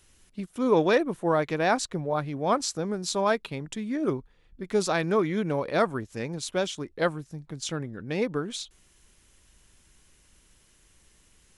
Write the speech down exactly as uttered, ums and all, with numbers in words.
He flew away before I could ask him why he wants them, and so I came to you, because I know you know everything, especially everything concerning your neighbors."